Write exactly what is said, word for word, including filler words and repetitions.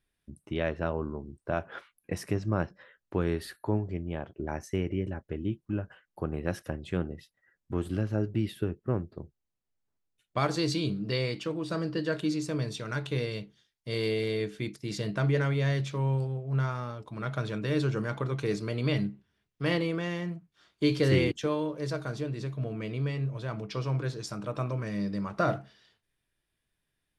Tía, esa voluntad. Es que es más, puedes congeniar la serie, la película con esas canciones. ¿Vos las has visto de pronto? Parce, sí, de hecho, justamente ya aquí sí se menciona que eh, fifty Cent también había hecho una, como una canción de eso. Yo me acuerdo que es Many Men, Many Men, y que de Sí, hecho esa canción dice como Many Men, o sea, muchos hombres están tratándome de matar.